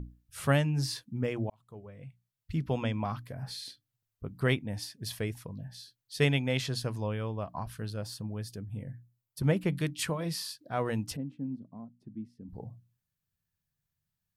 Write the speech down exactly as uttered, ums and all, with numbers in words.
Friends may walk away. People may mock us, but greatness is faithfulness. Saint Ignatius of Loyola offers us some wisdom here. To make a good choice, our intentions ought to be simple.